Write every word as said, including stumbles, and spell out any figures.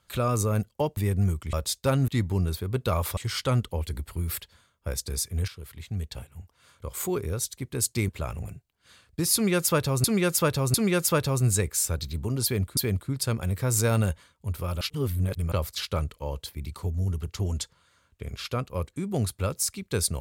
klar sein, ob werden möglich hat. Dann die Bundeswehr Bedarf hat Standorte geprüft, heißt es in der schriftlichen Mitteilung. Doch vorerst gibt es D-Planungen. Bis zum Jahr zweitausend, zum Jahr zweitausend, zum Jahr zweitausendsechs hatte die Bundeswehr in, Kühl, in Kühlsheim eine Kaserne und war der Standort, wie die Kommune betont. Den Standort Übungsplatz gibt es noch.